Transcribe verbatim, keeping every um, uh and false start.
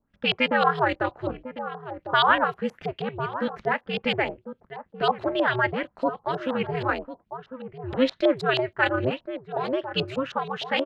কেটে দেওয়া হয় তখন পাওয়ার অফিস থেকে বিদ্যুৎটা কেটে দেয়, তখনই আমাদের খুব অসুবিধে হয়। বৃষ্টির জলের কারণে অনেক কিছু সমস্যায়